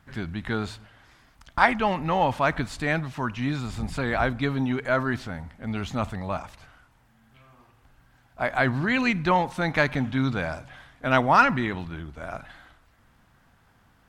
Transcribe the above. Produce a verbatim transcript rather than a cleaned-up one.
because I don't know if I could stand before Jesus and say, I've given you everything and there's nothing left. I, I really don't think I can do that. And I want to be able to do that.